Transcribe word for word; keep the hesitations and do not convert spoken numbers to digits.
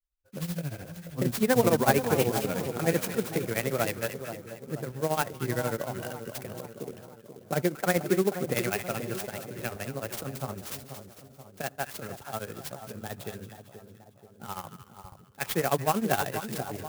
Well, you know what a rake is? I mean, it's a good figure anyway, but with the right hero on it, it's going to look good. Like, I mean, it'll look good anyway, but I'm just saying, you know what I mean? Like, sometimes that, that sort of pose, I can imagine. Um, actually, I wonder if this would be a